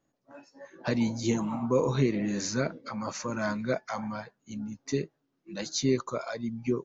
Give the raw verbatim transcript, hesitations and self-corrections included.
Hari igihe mboherereza amafaranga, ama inite ndakeka ari byo